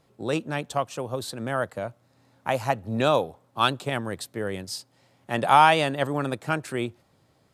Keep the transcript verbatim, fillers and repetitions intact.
late-night talk show hosts in America. I had no on-camera experience, and I and everyone in the country